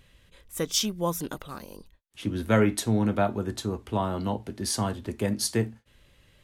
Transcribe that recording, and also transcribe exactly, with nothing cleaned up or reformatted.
said she wasn't applying. She was very torn about whether to apply or not, but decided against it.